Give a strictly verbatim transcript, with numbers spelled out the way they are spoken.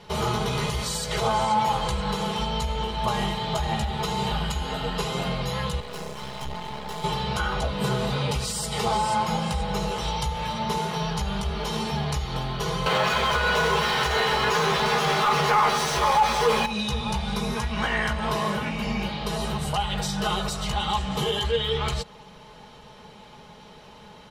Facts, facts, count, baby.